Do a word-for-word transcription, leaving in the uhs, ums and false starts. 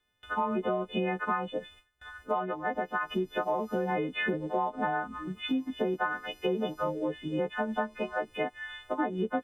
當呢個嘅 crisis 內容咧就集結咗佢係全國誒五千四百幾名嘅護士嘅親身經歷嘅，咁係以不